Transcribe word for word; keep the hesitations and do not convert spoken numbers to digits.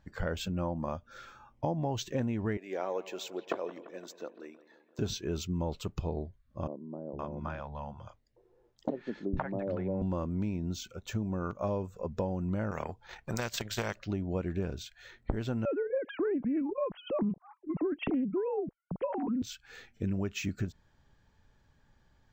carcinoma, almost any radiologist would tell you instantly this is multiple uh, myeloma. Uh, myeloma. Technically, Technically myeloma means a tumor of a bone marrow, and that's exactly what it is. Here's another X-ray view of some vertebral bones in which you could